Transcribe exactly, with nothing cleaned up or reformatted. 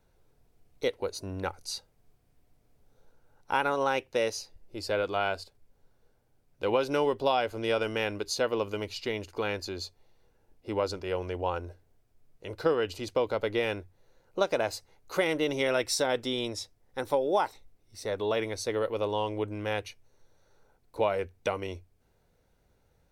It was nuts. "I don't like this," he said at last. There was no reply from the other men, but several of them exchanged glances. He wasn't the only one. Encouraged, he spoke up again. "Look at us, crammed in here like sardines. And for what?" he said, lighting a cigarette with a long wooden match. "Quiet, dummy."